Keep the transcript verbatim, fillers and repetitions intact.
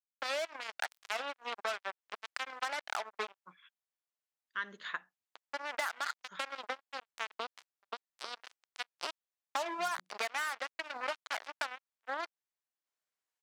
خيال ما يبقاش عايز يتجوّز إذا كان ولد أو بنت. عندِك حق. كل ده مهما صح. كان البنت امكانياتها إيه هو إمم. يا جماعة ده سِن مراهقة لسه مش مضبوط